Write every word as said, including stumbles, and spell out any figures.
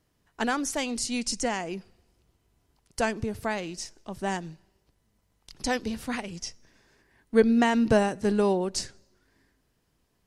And I'm saying to you today, don't be afraid of them. Don't be afraid. Remember the Lord.